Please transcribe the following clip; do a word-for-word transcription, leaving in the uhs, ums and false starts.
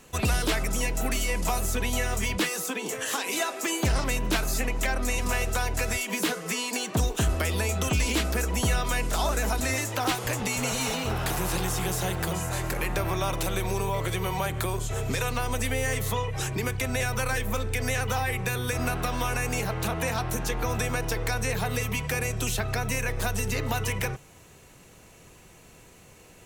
लगदियां कुड़िए बांसुरियां भी बेसुरियां आपियां में दर्शन करने मैं तां कदी भी सद्दी नी तू पहले ही डुली फिरदियां मैं टौर हले तां कड्डी नी कदे थले सीगा साइको कदे डबल आर थले मून वॉक जिवें माइको मेरा नाम जिवें आईफो नी मैं किन्ने दा राइवल किन्ने दा आइडल इन्ना तां माणे नी हत्थां ते हत्थ चकाउंदे मैं चक्कां जे हले भी करे तू शक्कां जे रखां जे जेबां च